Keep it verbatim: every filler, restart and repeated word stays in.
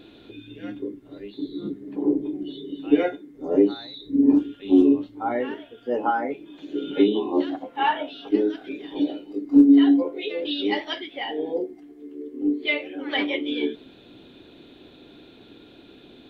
Hi. Hi. Hi. Say hi. Hi.